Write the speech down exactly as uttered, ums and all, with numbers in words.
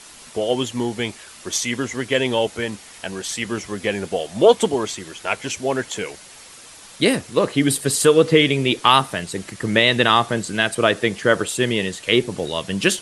Ball was moving, receivers were getting open, and receivers were getting the ball. Multiple receivers, not just one or two. Yeah, look, he was facilitating the offense and could command an offense, and that's what I think Trevor Siemian is capable of. And just